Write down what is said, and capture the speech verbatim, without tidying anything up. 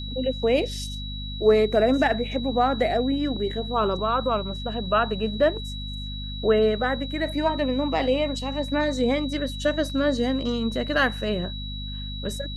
دول اخوات، وطالعين بقى بيحبوا بعض قوي وبيخافوا على بعض وعلى مصلحة بعض جدا. وبعد كده في واحدة منهم بقى اللي هي مش عارفة اسمها جيهان دي، بس مش عارفة اسمها جيهان ايه، انت اكيد عارفاها. بس